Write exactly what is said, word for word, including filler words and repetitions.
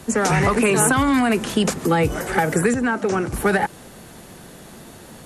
Okay, someone want to keep like private because this is not the one for the